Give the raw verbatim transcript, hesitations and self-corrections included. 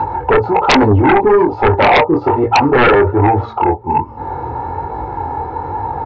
Dazu kamen Juden, Soldaten sowie andere Berufsgruppen.